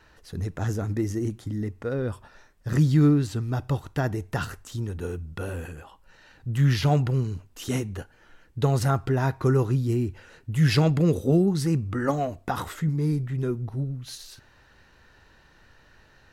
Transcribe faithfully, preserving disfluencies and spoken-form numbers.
Ce n'est pas un baiser qui l'ait peur. Rieuse m'apporta des tartines de beurre, du jambon tiède, dans un plat colorié, du jambon rose et blanc parfumé d'une gousse.